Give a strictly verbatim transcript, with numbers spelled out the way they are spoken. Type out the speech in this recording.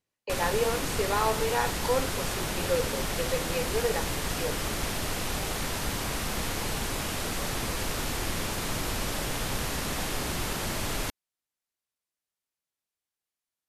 El avión se va a operar con o sin piloto, dependiendo de la función.